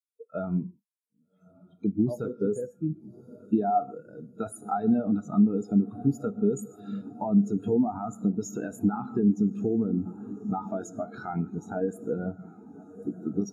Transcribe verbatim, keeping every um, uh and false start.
ähm, geboostert bist. Ja, das eine und das andere ist, wenn du geboostert bist und Symptome hast, dann bist du erst nach den Symptomen nachweisbar krank. Das heißt, äh, das